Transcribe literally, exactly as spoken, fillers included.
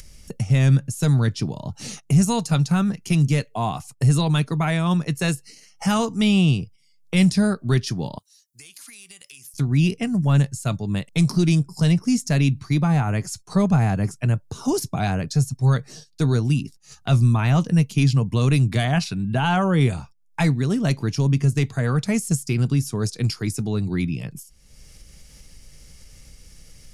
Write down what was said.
him some ritual. His little tum-tum can get off. His little microbiome, it says, help me. Enter ritual. They created a three-in-one supplement, including clinically studied prebiotics, probiotics, and a postbiotic to support the relief of mild and occasional bloating, gas, and diarrhea. I really like Ritual because they prioritize sustainably sourced and traceable ingredients.